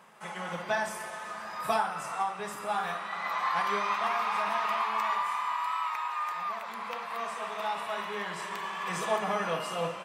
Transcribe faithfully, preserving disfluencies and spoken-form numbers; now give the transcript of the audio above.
You're the best fans on this planet, and you're miles ahead of everyone else. And what you've done for us over the last five years is unheard of. So.